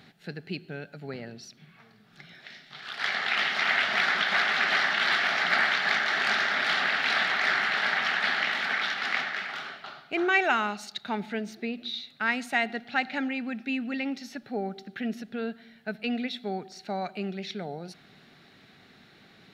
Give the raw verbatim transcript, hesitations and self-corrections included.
for the people of Wales. In my last conference speech, I said that Plaid Cymru would be willing to support the principle of English votes for English laws.